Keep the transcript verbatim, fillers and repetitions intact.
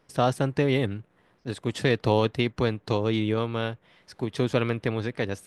Está bastante bien. Escucho de todo tipo, en todo idioma. Escucho usualmente música ya